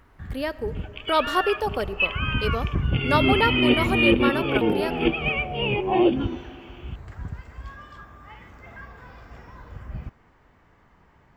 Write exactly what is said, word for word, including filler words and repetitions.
କ୍ରିୟାକୁ ପ୍ରଭାବିତ କରିବ ଏବଂ ନମୁନା ପୁନଃନିର୍ମାଣ ପ୍ରକ୍ରିୟାକୁ